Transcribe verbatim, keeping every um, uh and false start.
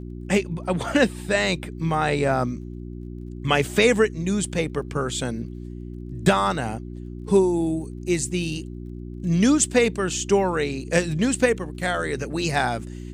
Hey, I want to thank my um, my favorite newspaper person, Donna, who is the newspaper story, uh, newspaper carrier that we have